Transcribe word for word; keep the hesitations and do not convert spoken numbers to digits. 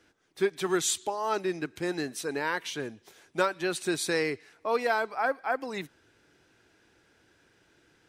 To, to respond in dependence and action, not just to say, oh yeah, I, I, I believe